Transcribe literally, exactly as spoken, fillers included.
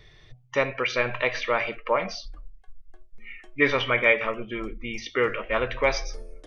ten percent extra hit points. This was my guide how to do the Spirit of Ellet quest.